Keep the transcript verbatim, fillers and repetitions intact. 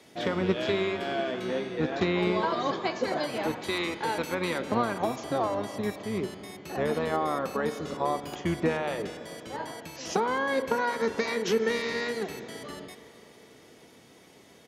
Show me the T. The T. Oh, picture video. The T. It's a video. Come on, hold still. I want to see your teeth. There they are. Braces off today. Sorry, Private Benjamin.